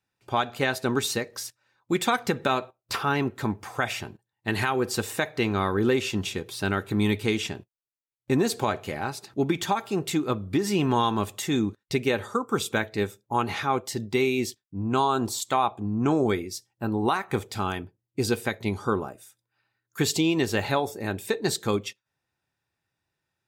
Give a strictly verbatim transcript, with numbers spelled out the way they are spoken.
podcast number six, we talked about time compression and how it's affecting our relationships and our communication. In this podcast, we'll be talking to a busy mom of two to get her perspective on how today's non-stop noise and lack of time is affecting her life. Christine is a health and fitness coach.